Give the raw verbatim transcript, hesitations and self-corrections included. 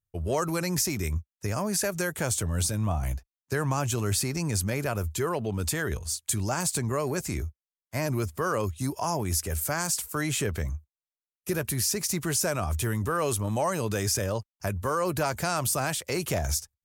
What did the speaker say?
Award-winning seating, they always have their customers in mind. Their modular seating is made out of durable materials to last and grow with you. And with Burrow, you always get fast, free shipping. Get up to sixty percent off during Burrow's Memorial Day sale at burrow.com slash ACAST.